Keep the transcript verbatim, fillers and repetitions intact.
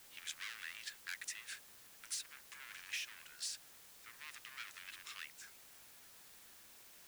He was well-made, active, and somewhat broad in his shoulders, but rather below the middle height.